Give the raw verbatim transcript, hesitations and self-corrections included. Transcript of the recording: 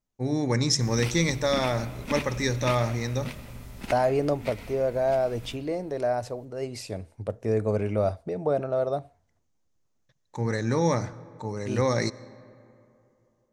Uh, buenísimo. ¿De quién estaba, cuál partido estabas viendo? Estaba viendo un partido acá de Chile, de la segunda división, un partido de Cobreloa. Bien bueno, la verdad. Cobreloa, Sí, Cobreloa.